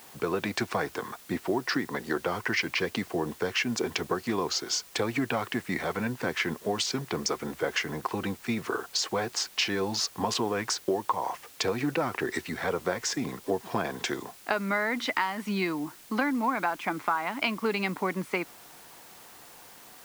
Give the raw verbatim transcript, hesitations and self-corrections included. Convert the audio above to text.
Ability to fight them. Before treatment, your doctor should check you for infections and tuberculosis. Tell your doctor if you have an infection or symptoms of infection, including fever, sweats, chills, muscle aches, or cough. Tell your doctor if you had a vaccine or plan to. Emerge as you. Learn more about Tremfya, including important safety.